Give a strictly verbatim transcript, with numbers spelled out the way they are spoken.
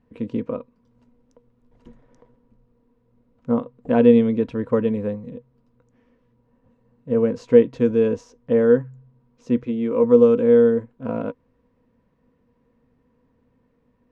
can keep up. No, I didn't even get to record anything. It, it went straight to this error, C P U overload error. Uh,